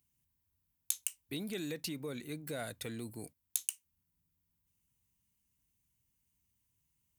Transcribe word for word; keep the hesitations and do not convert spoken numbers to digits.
Ɓingel lati bol igga to lumo.